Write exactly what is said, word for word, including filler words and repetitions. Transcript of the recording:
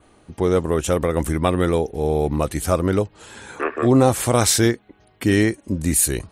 puede aprovechar para confirmármelo o matizármelo, uh-huh. una frase que dice: